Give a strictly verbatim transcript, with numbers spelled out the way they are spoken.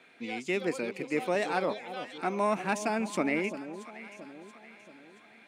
دیگه بذار که دفاع عراق. اما حسن سنید